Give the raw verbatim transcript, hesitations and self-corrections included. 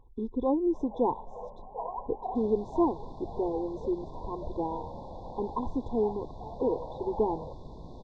He could only suggest that he himself would go and see Mister Camperdown and ascertain what ought to be done.